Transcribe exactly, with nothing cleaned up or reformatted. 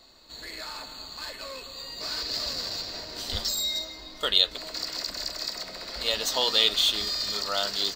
Pretty epic. Yeah, just hold A to shoot and move around you.